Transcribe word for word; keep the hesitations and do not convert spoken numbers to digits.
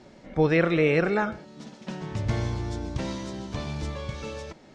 ¿Poder leerla?